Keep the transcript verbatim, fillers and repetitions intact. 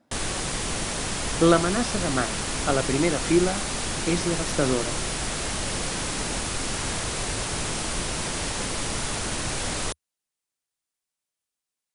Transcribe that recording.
L'amenaça de Matt a la primera fila és devastadora.